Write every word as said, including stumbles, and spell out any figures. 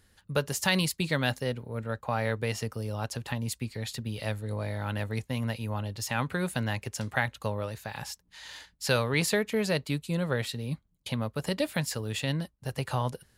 But this tiny speaker method would require basically lots of tiny speakers to be everywhere on everything that you wanted to soundproof, and that gets impractical really fast. So researchers at Duke University came up with a different solution that they called